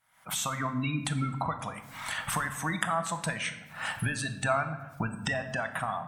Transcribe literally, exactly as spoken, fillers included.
So you'll need to move quickly. For a free consultation, visit done with debt dot com.